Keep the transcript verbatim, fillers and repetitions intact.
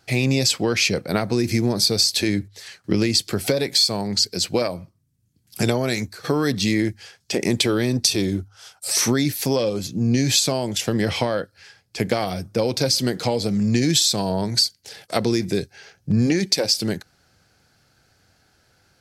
heinous worship. And I believe he wants us to release prophetic songs as well. And I want to encourage you to enter into free flows, new songs from your heart to God. The Old Testament calls them new songs. I believe the New Testament